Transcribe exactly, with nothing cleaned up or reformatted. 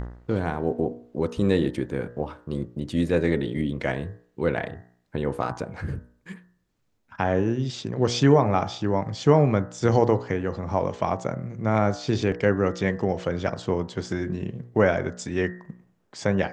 对啊，我我我听了也觉得哇，你你继续在这个领域应该未来很有发展。还行，我希望啦，希望希望我们之后都可以有很好的发展。那谢谢 Gabriel 今天跟我分享说，就是你未来的职业生涯